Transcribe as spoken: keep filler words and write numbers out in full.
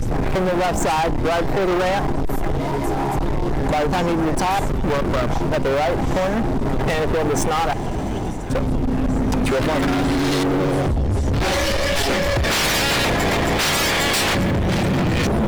From the left side, right quarter ramp. By the time you get to the top, work from at the right corner, and if you have the snot out. So, it's real fun.